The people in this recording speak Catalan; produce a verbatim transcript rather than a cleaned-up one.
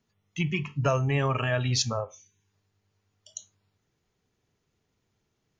típic del neorealisme.